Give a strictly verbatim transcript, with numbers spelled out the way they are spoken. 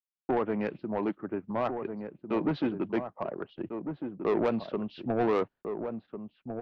exporting it to more lucrative markets. So this is the big piracy. So this is the when some smaller, when some small